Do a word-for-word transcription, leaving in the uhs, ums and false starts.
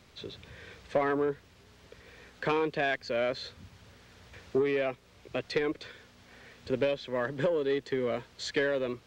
Farmer contacts us. We uh, attempt to the best of our ability to uh, scare them